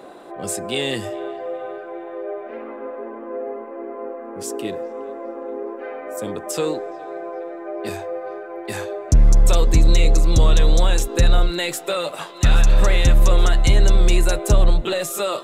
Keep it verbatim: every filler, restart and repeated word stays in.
Once again, let's get it. December two, yeah, yeah. Told these niggas more than once that I'm next up. Praying for my enemies, I told them bless up.